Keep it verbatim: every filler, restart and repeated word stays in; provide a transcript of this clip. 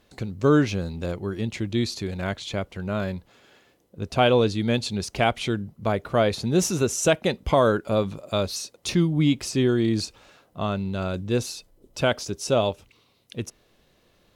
conversion that we're introduced to in Acts chapter nine. The title, as you mentioned, is Captured by Christ. And this is the second part of a two-week series on uh, this text itself. It's